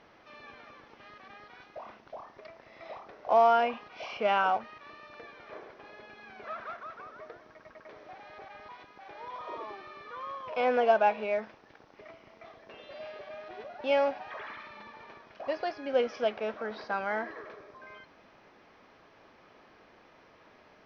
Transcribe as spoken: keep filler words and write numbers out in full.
I shall. And they got back here. You know, this place would be like, like good for summer.